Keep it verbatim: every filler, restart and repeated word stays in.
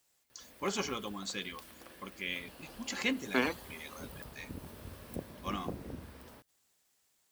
Por eso yo lo tomo en serio. Porque es mucha gente la que me pide realmente. ¿O no?